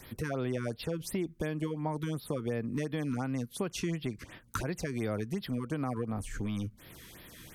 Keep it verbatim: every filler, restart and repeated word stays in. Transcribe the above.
이탈리아 첩시 벤조 막든 소베 내든 안에 소치직 가르치기 어려디 중고든 나로나 슈이